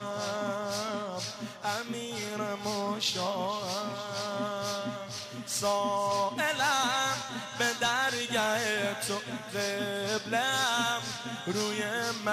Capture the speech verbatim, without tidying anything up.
امیر مشاهم سائلم به درگاه تو قبلم روی